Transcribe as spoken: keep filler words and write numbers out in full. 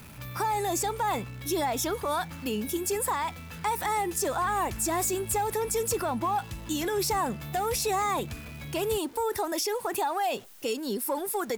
快乐相伴，热爱生活，聆听精彩。F M 九二二嘉兴交通经济广播，一路上都是爱，给你不同的生活调味，给你丰富的